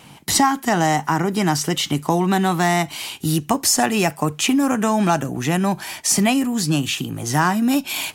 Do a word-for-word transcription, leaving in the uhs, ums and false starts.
Přátelé a rodina slečny Colemanové ji popsali jako činorodou mladou ženu s nejrůznějšími zájmy,